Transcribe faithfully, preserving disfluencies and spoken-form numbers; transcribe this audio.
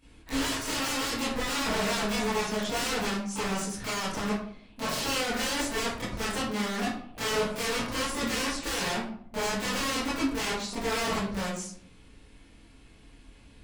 Australia, while getting over the bridge to the landing place.